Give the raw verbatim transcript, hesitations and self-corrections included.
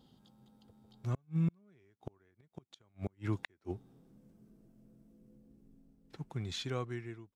なんの絵これ、猫ちゃんもいるけど、特に調べれる